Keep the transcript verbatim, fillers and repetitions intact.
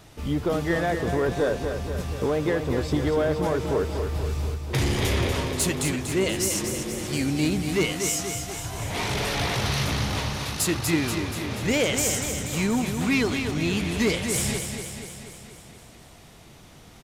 Yukon Gear and Axles, where it's at. Wayne Garrison with C D O I S Motorsports. To do this, you need this. To do this, you really need this.